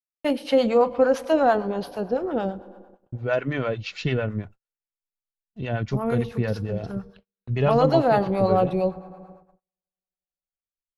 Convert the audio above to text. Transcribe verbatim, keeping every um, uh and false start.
Şey, şey yol parası da vermiyorsa değil mi? Vermiyor. Hiçbir şey vermiyor. Yani çok Ay garip bir çok yerdi ya. sıkıntı. Bana Birazdan da baskına çıktı vermiyorlar böyle. yol.